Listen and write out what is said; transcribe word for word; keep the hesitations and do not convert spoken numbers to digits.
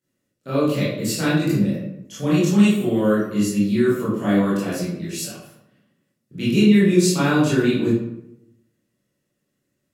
Okay, it's time to commit. twenty twenty-four is the year for prioritizing yourself. Begin your new smile journey with